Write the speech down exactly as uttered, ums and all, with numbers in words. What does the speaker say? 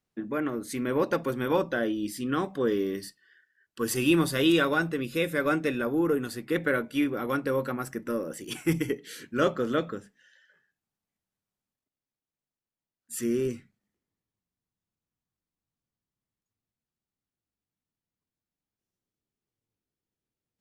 Bueno, si me vota, pues me vota, y si no, pues, pues seguimos ahí, aguante mi jefe, aguante el laburo y no sé qué, pero aquí aguante Boca más que todo, así. Locos, locos. Sí,